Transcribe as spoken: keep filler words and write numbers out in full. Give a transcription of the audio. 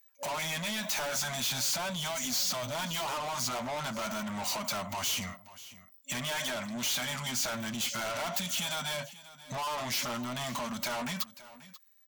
آینه طرز نشستن یا ایستادن یا همان زبان بدن مخاطب باشیم. یعنی اگر مشتری روی صندلیش به عقب تکیه داده، ما هم هوشمندانه این کار رو تقلید